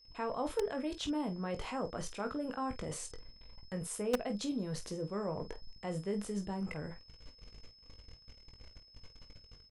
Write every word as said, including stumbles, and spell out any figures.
How often a rich man might help a struggling artist and save a genius to the world, as did this banker.